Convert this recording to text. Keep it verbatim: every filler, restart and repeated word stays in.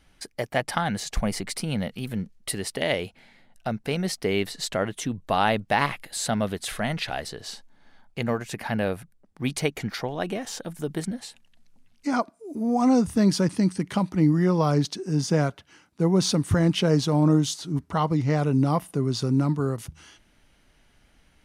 At that time, this is twenty sixteen, and even to this day, um, Famous Dave's started to buy back some of its franchises in order to kind of retake control, I guess, of the business? Yeah. One of the things I think the company realized is that there was some franchise owners who probably had enough. There was a number of